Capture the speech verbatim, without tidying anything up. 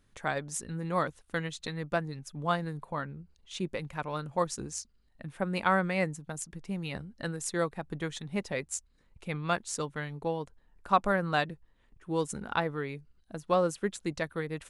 Tribes in the north furnished in abundance wine and corn, sheep and cattle and horses, and from the Aramaeans of Mesopotamia and the Syro-Cappadocian Hittites came much silver and gold, copper and lead, jewels and ivory, as well as richly decorated